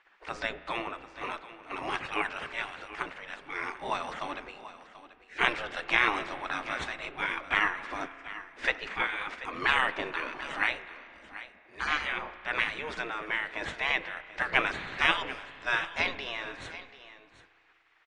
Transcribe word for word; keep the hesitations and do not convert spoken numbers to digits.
Cause they going on a, on a much larger scale as a country that's buying oil sold to me hundreds of gallons or whatever. Say they buy a barrel for fifty-five American dollars, right? Now they're not using the American standard. They're gonna sell the Indians